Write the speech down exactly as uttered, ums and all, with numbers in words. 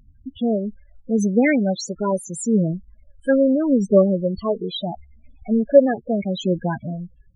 The king was very much surprised to see him, for he knew his door had been tightly shut, and he could not think how she had got in.